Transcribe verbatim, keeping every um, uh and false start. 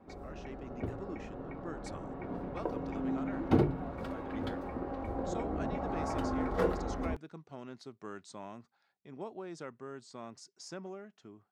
are shaping the evolution of birdsong. Welcome to Living on Earth. Glad to be here. So, I need the basics here. Let's describe the components of birdsong. In what ways are birdsongs similar to